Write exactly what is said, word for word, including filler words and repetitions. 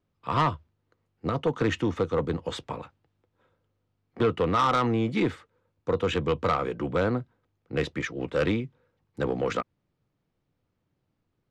Aha, na to Krištůfek Robin ospal. Byl to náramný div, protože byl právě duben, nejspíš úterý, nebo možná